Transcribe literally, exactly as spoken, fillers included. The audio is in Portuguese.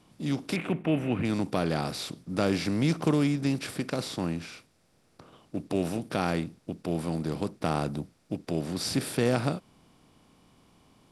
E o que, que o povo riu no palhaço? Das microidentificações. O povo cai, o povo é um derrotado, o povo se ferra.